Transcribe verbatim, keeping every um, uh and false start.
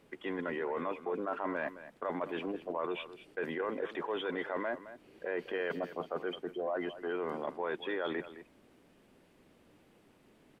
επικίνδυνο γεγονός. Μπορεί να είχαμε τραυματισμούς σοβαρούς παιδιών. Ευτυχώς δεν είχαμε ε, και μας προστατεύσει και ο Άγιος Περίοδος, να πω έτσι, αλήθεια.